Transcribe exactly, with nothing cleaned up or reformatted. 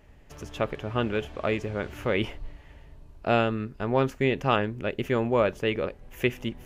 just chuck it to one hundred, but I usually have it at three. Um, and one screen at a time. Like if you're on Word, say you got like fifty,